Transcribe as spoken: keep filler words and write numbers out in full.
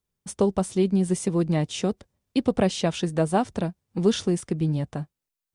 Стол последний за сегодня отчет и, попрощавшись до завтра, вышла из кабинета.